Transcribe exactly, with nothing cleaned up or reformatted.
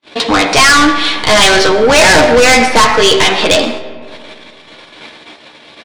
more down, and I was aware of where exactly I'm hitting.